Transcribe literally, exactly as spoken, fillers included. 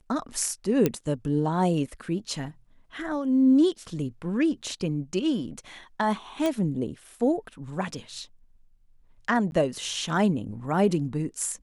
Up stood the blithe creature, how neatly breeched indeed, a heavenly forked radish. And those shining riding boots,